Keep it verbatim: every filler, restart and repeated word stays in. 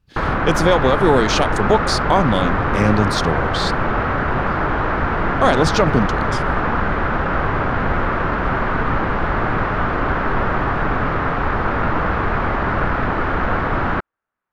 It's available everywhere you shop for books, online, and in stores. All right, let's jump into it.